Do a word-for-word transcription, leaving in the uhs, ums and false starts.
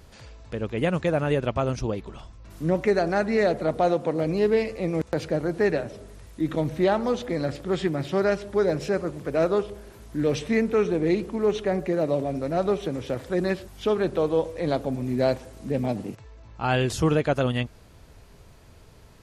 pero que ya no queda nadie atrapado en su vehículo. No queda nadie atrapado por la nieve en nuestras carreteras y confiamos que en las próximas horas puedan ser recuperados los cientos de vehículos que han quedado abandonados en los arcenes, sobre todo en la Comunidad de Madrid. Al sur de Cataluña.